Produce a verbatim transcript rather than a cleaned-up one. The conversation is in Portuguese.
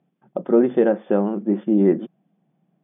a proliferação desse